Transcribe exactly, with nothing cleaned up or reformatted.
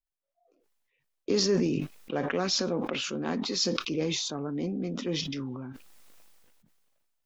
És a dir, la classe del personatge s'adquireix solament mentre es juga.